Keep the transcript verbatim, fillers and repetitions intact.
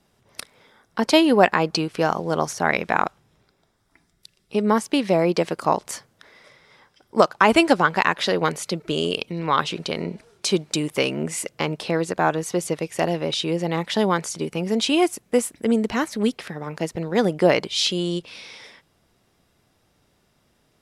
I'll tell you what I do feel a little sorry about. It must be very difficult. Look, I think Ivanka actually wants to be in Washington to do things and cares about a specific set of issues and actually wants to do things. And she has this, I mean, the past week for Ivanka has been really good. She